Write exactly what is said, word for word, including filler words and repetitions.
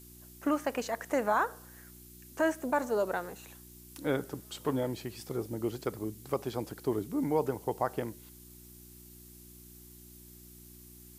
plus jakieś aktywa, to jest bardzo dobra myśl. To przypomniała mi się historia z mojego życia, to był dwa tysiące któryś. Byłem młodym chłopakiem.